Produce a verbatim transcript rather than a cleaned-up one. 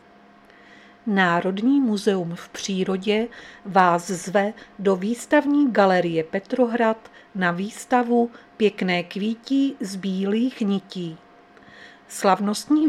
Národní muzeum v přírodě vás zve do výstavní galerie Petrohrad na výstavu Pěkné kvítí z bílých nití. Slavnostní